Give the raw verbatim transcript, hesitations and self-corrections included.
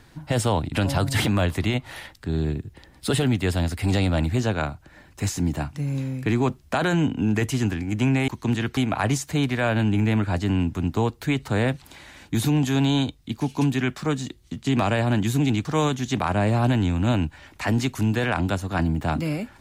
해서 이런 자극적인 말들이 그 소셜미디어상에서 굉장히 많이 회자가 됐습니다. 네. 그리고 다른 네티즌들 닉네임 입국금지를 아리스테일이라는 닉네임을 가진 분도 트위터에 유승준이 입국금지를 풀어주지 말아야 하는 유승준이 풀어주지 말아야 하는 이유는 단지 군대를 안 가서가 아닙니다. 네.